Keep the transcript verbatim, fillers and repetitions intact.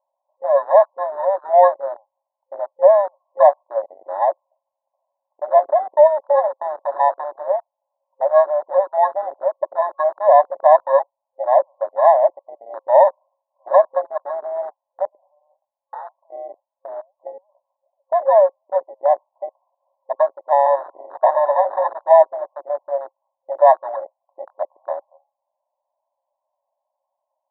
Sure, wrestling is more than an apparent frustrating match. But I think very clear things that happened here. I know that Liv Morgan hit the Painbreaker off the top rope tonight, but yeah, that could be your fault. Wrestling the Oblivion, There's a tricky death kick, a bunch of times, and then eventually the ball in a submission is off the way.